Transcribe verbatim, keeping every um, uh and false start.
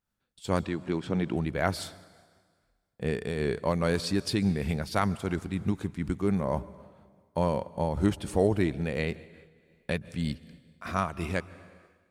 så er det jo blevet sådan et univers. Øh, og når jeg siger, at tingene hænger sammen, så er det jo fordi, at nu kan vi begynde at, at, at høste fordelen af, at vi har det her